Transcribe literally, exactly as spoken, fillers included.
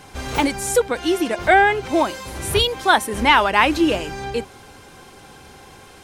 And it's super easy to earn points. Scene Plus is now at I G A. It's